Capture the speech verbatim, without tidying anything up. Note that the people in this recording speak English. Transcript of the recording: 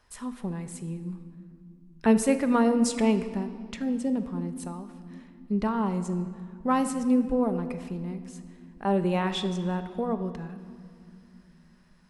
It's helpful when I see you. I'm sick of my own strength that turns in upon itself, and dies and rises newborn like a phoenix, out of the ashes of that horrible death.